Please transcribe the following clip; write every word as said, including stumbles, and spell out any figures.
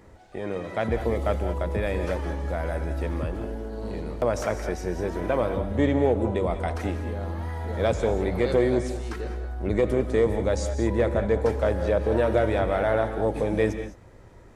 You know, kadde ko katu katera inza kugala zechemanyi. You know, aba successes ezo ndaba birimu obudde wakati. Era so buli ghetto youth, buli ghetto youth evuga speed yakadde ko kajja tonyaga bya balala kuba kwendezi.